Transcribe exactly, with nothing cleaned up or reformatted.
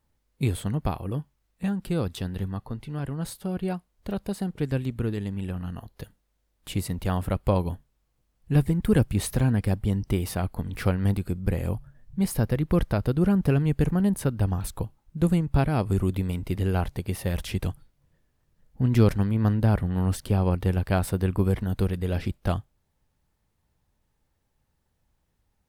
Io sono Paolo e anche oggi andremo a continuare una storia tratta sempre dal libro delle Mille e una notte. Ci sentiamo fra poco. L'avventura più strana che abbia intesa, cominciò il medico ebreo, mi è stata riportata durante la mia permanenza a Damasco, dove imparavo i rudimenti dell'arte che esercito. Un giorno mi mandarono uno schiavo della casa del governatore della città.